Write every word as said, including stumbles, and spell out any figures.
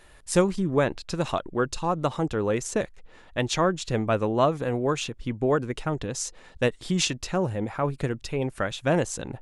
So he went to the hut where Tod the hunter lay sick, and charged him by the love and worship he bore to the countess, that he should tell him how he could obtain fresh venison,